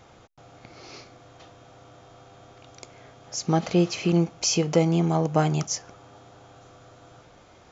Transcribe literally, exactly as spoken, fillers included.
смотреть фильм псевдоним албанец